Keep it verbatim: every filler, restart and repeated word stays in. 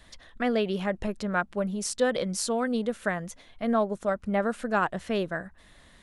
My lady had picked him up when he stood in sore need of friends, and Oglethorpe never forgot a favor.